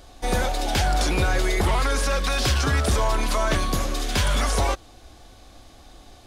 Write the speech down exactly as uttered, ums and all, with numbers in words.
Tonight we gonna set the streets on fire.